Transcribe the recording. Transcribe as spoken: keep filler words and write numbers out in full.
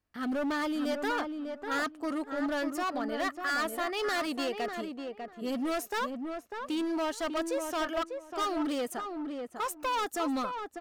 हाम्रो मालीले त आँपको रुख उम्रन्छ भनेर आशा नै मारिदिएका थिए। हेर्नुहोस् त तीन वर्षपछि सर्लक्क उम्रिएछ। कस्तो अचम्म!